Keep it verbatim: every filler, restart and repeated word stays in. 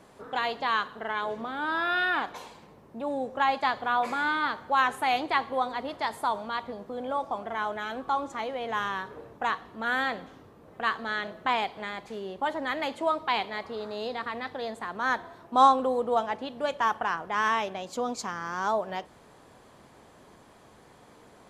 ไกลจากเรามากอยู่ไกลจากเรามากกว่าแสงจากดวงอาทิตย์จะส่องมาถึงพื้นโลกของเรานั้นต้องใช้เวลาประมาณประมาณแปดนาทีเพราะฉะนั้นในช่วงแปดนาทีนี้นะคะนักเรียนสามารถมองดูดวงอาทิตย์ด้วยตาเปล่าได้ในช่วงเช้านะ